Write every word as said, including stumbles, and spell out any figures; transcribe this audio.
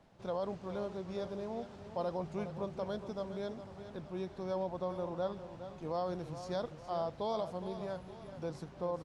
Trabar un problema que hoy día tenemos para construir prontamente también el proyecto de agua potable rural que va a beneficiar a toda la familia del sector.